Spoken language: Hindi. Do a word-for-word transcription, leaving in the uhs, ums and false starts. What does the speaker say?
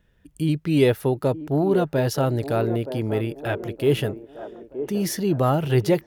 ई पी एफ़ ओ का पूरा पैसा निकालने की मेरी एप्लिकेशन तीसरी बार रिजेक्ट